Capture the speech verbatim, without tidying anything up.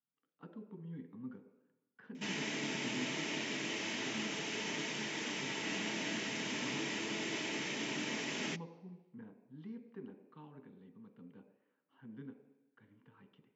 ꯑꯇꯣꯞꯄ ꯃꯤꯑꯣꯏ ꯑꯃꯒ ꯈꯠꯅꯕ ꯃꯈꯣꯡꯅ ꯂꯦꯞꯇꯅ ꯀꯥꯎꯔꯒ ꯂꯩꯕ ꯃꯇꯝꯗ ꯍꯟꯗꯨꯅ ꯀꯔꯤꯝꯇ ꯍꯥꯏꯈꯤꯗꯦ꯫